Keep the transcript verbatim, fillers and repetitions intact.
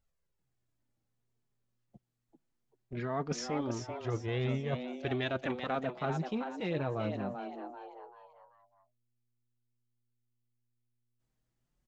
Jogo sim, mano. Joguei a primeira temporada quase que inteira lá, mano.